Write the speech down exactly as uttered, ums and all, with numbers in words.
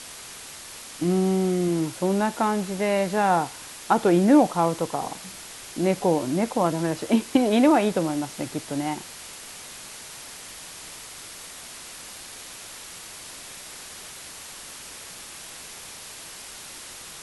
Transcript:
うーん、そんな感じで、じゃあ、あと犬を飼うとか、猫、猫はダメだし、犬はいいと思いますね、きっとね。